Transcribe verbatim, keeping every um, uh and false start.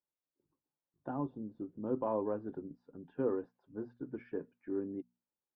Thousands of mobile residents and tourists visited the ship during the